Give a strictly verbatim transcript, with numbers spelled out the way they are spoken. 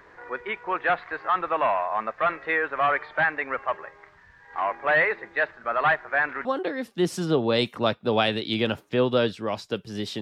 with equal justice under the law on the frontiers of our expanding republic. Our play, suggested by the life of Andrew... I wonder if this is a week like the way that you're going to fill those roster positions